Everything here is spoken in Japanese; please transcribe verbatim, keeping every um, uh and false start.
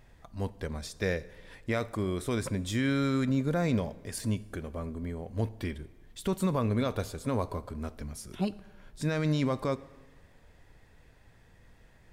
持ってまして、約そうですねじゅうにぐらいのエスニックの番組を持っている一つの番組が私たちのワクワクになってます。はい、ちなみにワクワク